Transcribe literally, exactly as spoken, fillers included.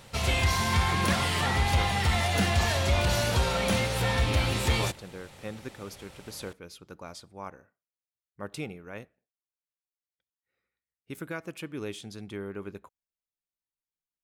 Bartender pinned the coaster to the surface with a glass of water. Martini, right? He forgot the tribulations endured over the